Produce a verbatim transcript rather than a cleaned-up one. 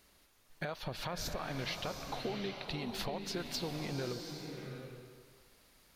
Er verfasste eine Stadtchronik, die in Fortsetzungen in der